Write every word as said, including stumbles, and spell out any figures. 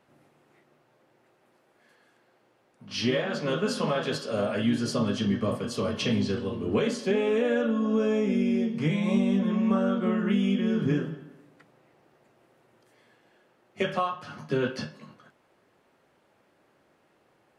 Jazz. Now this one I just uh, I used this on the Jimmy Buffett, so I changed it a little bit. Wasted away again in Margaritaville. Hip hop.